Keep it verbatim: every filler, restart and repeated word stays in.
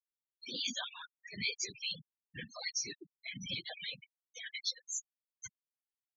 These are connectively referred to as endemic damages.